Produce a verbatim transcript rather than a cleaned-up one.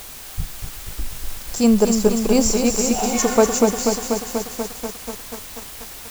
киндер сюрприз фиксики чупа чупс